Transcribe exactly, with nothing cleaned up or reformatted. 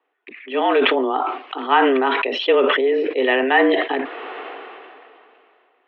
Durant le tournoi, Rahn marque à six reprises et l'Allemagne a